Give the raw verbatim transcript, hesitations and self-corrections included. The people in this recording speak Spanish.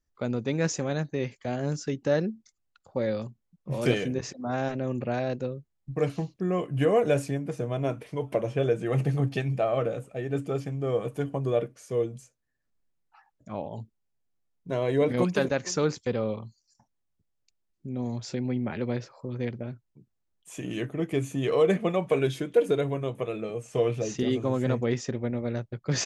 Cuando tenga semanas de descanso y tal, juego. O los fines Sí. de semana, un rato. Por ejemplo, yo la siguiente semana tengo parciales, igual tengo ochenta horas. Ayer estoy haciendo, estoy jugando Dark Souls. Oh, No, igual me con gusta el Dark Souls, pero no soy muy malo para esos juegos de verdad. Sí, yo creo que sí. O eres bueno para los shooters o eres bueno para los Souls-like, Sí, cosas como que no así. podéis ser bueno para las dos cosas.